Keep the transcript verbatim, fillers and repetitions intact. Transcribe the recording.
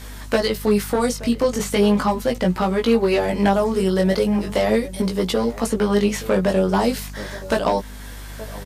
But if we force people to stay in conflict and poverty, we are not only limiting their individual possibilities for a better life, but also